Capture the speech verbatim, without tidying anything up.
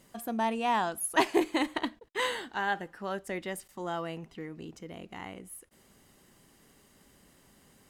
somebody else. uh, the quotes are just flowing through me today, guys.